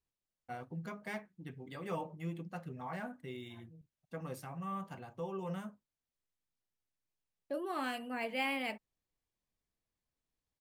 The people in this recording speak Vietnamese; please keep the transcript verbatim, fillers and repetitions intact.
ờ, cung cấp các dịch vụ giáo dục như chúng ta thường nói á, thì trong đời sống nó thật là tốt luôn á. Đúng rồi, ngoài ra là